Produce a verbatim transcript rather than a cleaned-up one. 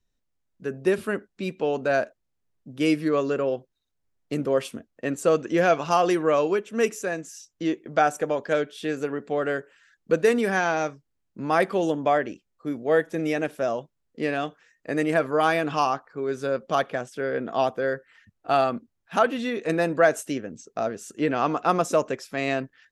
the different people that gave you a little endorsement. And so you have Holly Rowe, which makes sense. Basketball coach, she is a reporter. But then you have Michael Lombardi, who worked in the N F L, you know, and then you have Ryan Hawk, who is a podcaster and author. Um, how did you, and then Brad Stevens, obviously, you know, I'm, I'm a Celtics fan.